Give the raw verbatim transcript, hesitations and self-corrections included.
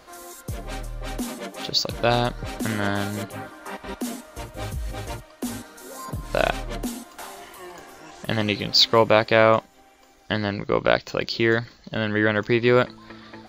Just like that, and then like that. And then you can scroll back out, and then go back to like here, and then rerun or preview it.